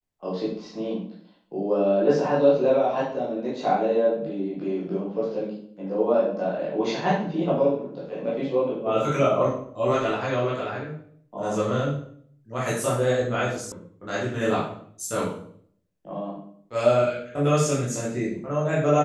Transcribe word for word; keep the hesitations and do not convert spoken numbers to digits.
او ست سنين. ولسه لحد دلوقتي اللعبه حتى ما نتش عليا ب- ب- باوفر تري، اللي هو انت وشحاتين فيها برضه، انت فاهم، مفيش برضه وعلى الكواليتي. فكره اقول أقول لك على حاجه اقول لك على حاجه. انا اه. زمان واحد صاحبي قاعد معايا في السايبر، كنا قاعدين بنلعب سوا. اه. فالكلام ده مثلا من سنتين، فانا وانا قاعد بلعب